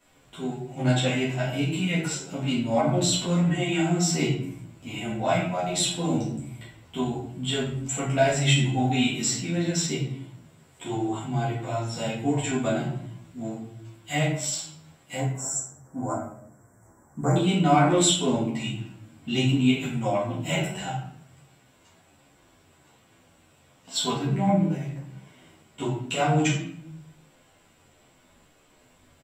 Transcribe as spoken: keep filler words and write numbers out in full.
तो होना चाहिए था एक ही एक्स। अभी नॉर्मल स्पर्म है यहाँ से, ये है वाइट वाली स्पर्म, तो जब फर्टिलाइजेशन हो गई इसकी वजह से, तो हमारे पास जायगोट जो बना वो एक्स एक्स वन। बट ये नॉर्मल स्पर्म थी, लेकिन ये एबनॉर्मल एग था, दिस वाज एबनॉर्मल एग। तो क्या वो जो